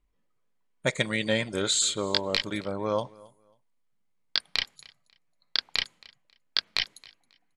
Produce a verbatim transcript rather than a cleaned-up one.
I can rename this, so I believe I will.